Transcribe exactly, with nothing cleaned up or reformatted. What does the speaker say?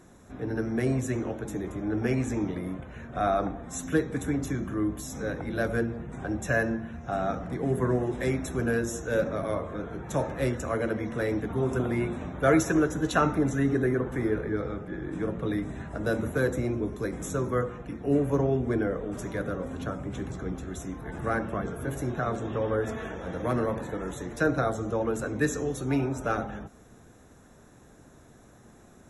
In an amazing opportunity, an amazing league, um, split between two groups, uh, eleven and ten. Uh, the overall eight winners, uh, are, uh, the top eight are going to be playing the Golden League, very similar to the Champions League in the European, uh, Europa League. And then the thirteen will play the Silver. The overall winner altogether of the championship is going to receive a grand prize of fifteen thousand dollars, and the runner-up is going to receive ten thousand dollars. And this also means that